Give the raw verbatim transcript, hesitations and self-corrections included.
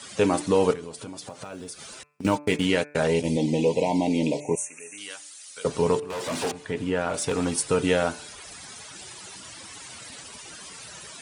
temas lóbregos, temas fatales. No quería caer en el melodrama ni en la cursilería, pero por otro lado tampoco quería hacer una historia